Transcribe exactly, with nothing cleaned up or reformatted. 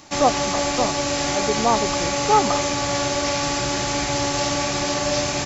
But my son, I did not agree so much.